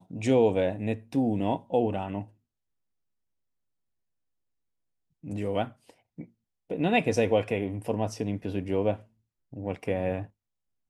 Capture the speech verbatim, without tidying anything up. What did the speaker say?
Giove, Nettuno o Urano? Giove. Non è che sai qualche informazione in più su Giove? Qualche...